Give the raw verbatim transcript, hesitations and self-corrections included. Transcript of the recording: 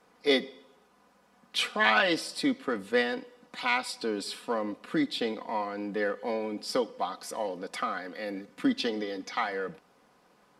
it tries to prevent pastors from preaching on their own soapbox all the time and preaching the entire